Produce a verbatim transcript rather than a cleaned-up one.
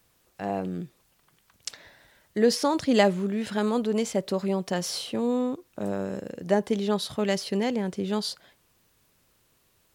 Euh, le centre, il a voulu vraiment donner cette orientation euh, d'intelligence relationnelle et intelligence